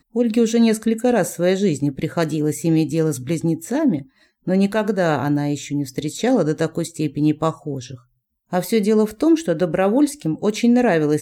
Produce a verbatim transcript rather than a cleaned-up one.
Ольге уже несколько раз в своей жизни приходилось иметь дело с близнецами, но никогда она еще не встречала до такой степени похожих. А все дело в том, что Добровольским очень нравилось